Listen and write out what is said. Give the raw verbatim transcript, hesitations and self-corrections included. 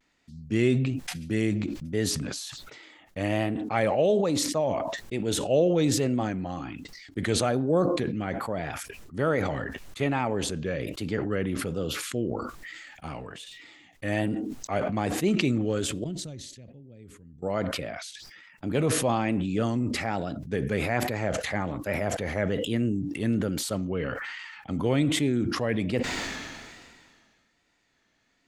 big, big business. And I always thought, it was always in my mind, because I worked at my craft very hard, ten hours a day to get ready for those four hours. And I, my thinking was, once I step away from broadcast, I'm going to find young talent. They, they have to have talent. They have to have it in, in them somewhere. I'm going to try to get